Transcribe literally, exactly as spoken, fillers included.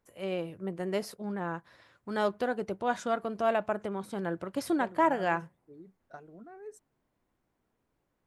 eh, ¿me entendés? Una, una doctora que te pueda ayudar con toda la parte emocional, porque es una ¿Alguna vez carga. fui? ¿Alguna vez?